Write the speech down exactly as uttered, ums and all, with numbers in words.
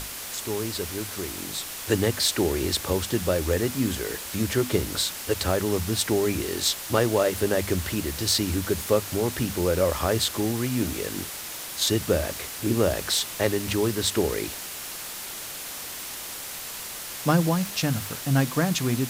Stories of your dreams. The next story is posted by Reddit user Future Kings. The title of the story is, My wife and I competed to see who could fuck more people at our high school reunion. Sit back, relax, and enjoy the story. My wife Jennifer and I graduated